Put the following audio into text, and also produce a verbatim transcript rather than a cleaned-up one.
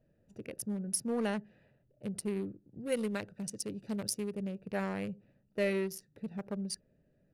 It gets smaller and smaller into really microplastics that you cannot see with the naked eye. Those could have problems